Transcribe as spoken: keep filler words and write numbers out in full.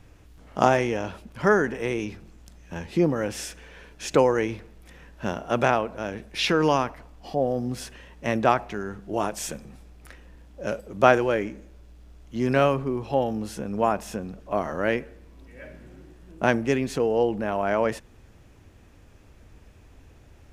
I uh, heard a, a humorous story uh, about uh, Sherlock Holmes and Doctor Watson. Uh, by the way, you know who Holmes and Watson are, right? Yeah. I'm getting so old now, I always